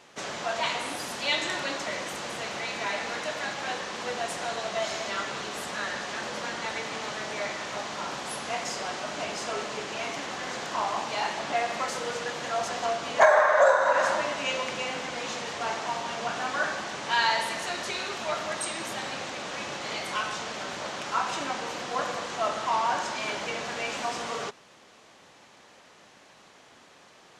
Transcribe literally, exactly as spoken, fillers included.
Yes, Andrew Winters is a great guy. He worked up front for, with us for a little bit, and now he's, um, now he's running everything over here at Cox. Excellent. Okay, so you give Andrew Winters a call. Yeah. Okay, of course Elizabeth can also help you. The best way to be able to get information is by calling what number? Uh, six oh two, four four two, seven eight three three, and it's option number four. Option number four for cause and get information also.